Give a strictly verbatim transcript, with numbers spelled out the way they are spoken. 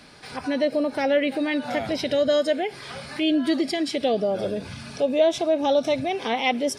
আপনাদের কোনো colour recommend থাকলে সেটাও দেওয়া যাবে, প্রিন্ট যদি চান সেটাও দেওয়া যাবে। তো ভিউয়ার সবাই ভালো থাকবেন। আর অ্যাড্রেস